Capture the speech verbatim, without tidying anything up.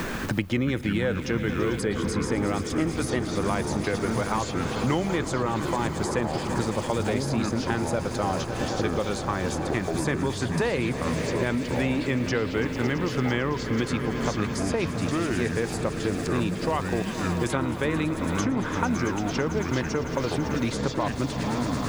At the beginning of the year, the Joburg Roads Agency is saying around ten percent of the lights in Joburg were out. Normally it's around five percent because of the holiday season and sabotage, but it got as high as ten percent. Well, today, um, the, in Joburg, the member of the Mayoral Committee for Public Safety, G F F's Doctor Mtheni Twako, is unveiling two hundred Joburg Metropolitan Police Department